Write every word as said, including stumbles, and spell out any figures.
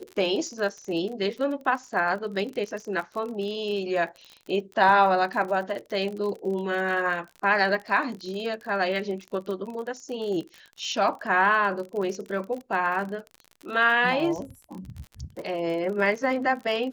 tensos, assim, desde o ano passado, bem tenso, assim, na família e tal. Ela acabou até tendo uma parada cardíaca lá e a gente ficou todo mundo, assim, chocado com isso, preocupada. Mas, Nossa. é, mas ainda bem